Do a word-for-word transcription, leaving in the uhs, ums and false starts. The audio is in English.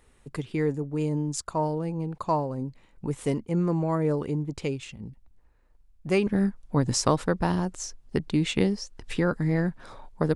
I could hear the winds calling and calling with an immemorial invitation. They or the sulfur baths, the douches, the pure air,